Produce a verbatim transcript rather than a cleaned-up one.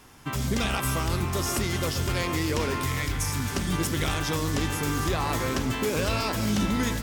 In meiner Fantasie, da spreng ich alle Grenzen. Es begann schon mit fünf Jahren, ja, mit